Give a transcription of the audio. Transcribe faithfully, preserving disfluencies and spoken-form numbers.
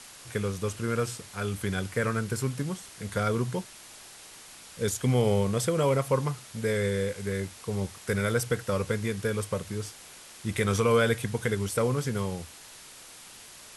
que los dos primeros al final quedaron antes últimos en cada grupo. Es como, no sé, una buena forma de, de como tener al espectador pendiente de los partidos y que no solo vea el equipo que le gusta a uno, sino